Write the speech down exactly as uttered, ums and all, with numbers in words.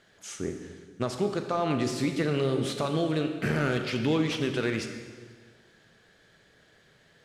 Насколько там действительно установлен чудовищный террорист.